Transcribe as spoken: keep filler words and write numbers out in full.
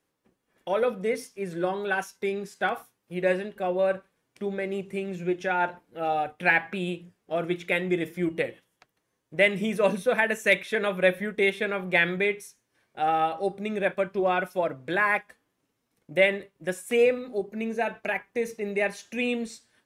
all of this is long lasting stuff. He doesn't cover too many things which are uh, trappy or which can be refuted. Then he's also had a section of refutation of gambits, uh, opening repertoire for black. Then the same openings are practiced in their streams